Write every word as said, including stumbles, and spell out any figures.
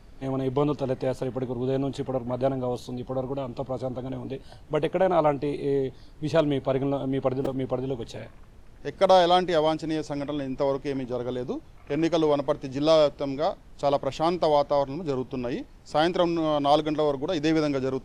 ఏమైనా ఇబ్బందులు తలెత్తే సార్ ఇప్పటికి ఉదయం నుంచి ఇప్పటివరకు మధ్యాహ్నంగా వస్తుంది, ఇప్పటివరకు కూడా అంతా ప్రశాంతంగానే ఉంది. బట్ ఎక్కడైనా అలాంటి విషయాలు మీ పరిధిలో మీ పరిధిలో మీ పరిధిలోకి వచ్చాయి? ఎక్కడ ఎలాంటి అవాంఛనీయ సంఘటనలు ఇంతవరకు ఏమీ జరగలేదు. ఎన్నికలు వనపర్తి జిల్లా వ్యాప్తంగా చాలా ప్రశాంత వాతావరణం జరుగుతున్నాయి. సాయంత్రం నాలుగు గంటల వరకు కూడా ఇదే విధంగా జరుగుతుంది.